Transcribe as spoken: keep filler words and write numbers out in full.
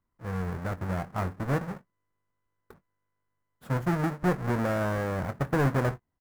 eh, dalla Altiver. Sono sul loop della attaccamento alla